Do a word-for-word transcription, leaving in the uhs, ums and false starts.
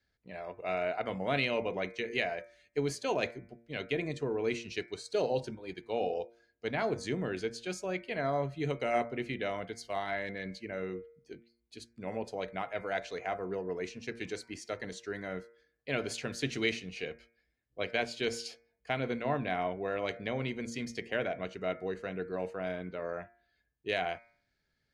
you know, uh, I'm a millennial, but like, yeah, it was still like, you know, getting into a relationship was still ultimately the goal. But now with Zoomers, it's just like, you know, if you hook up, but if you don't, it's fine. And, you know, just normal to like not ever actually have a real relationship, to just be stuck in a string of, you know, this term situationship. Like that's just kind of the norm now, where like no one even seems to care that much about boyfriend or girlfriend or, yeah.